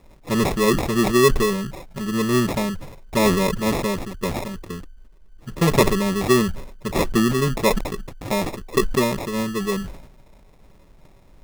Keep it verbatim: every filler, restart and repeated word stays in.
on the slopes of his rear turn, and in the meantime, Balzac now starts his best hunting. He caught up another in, but that beadling tactic passed a quick glance around the room.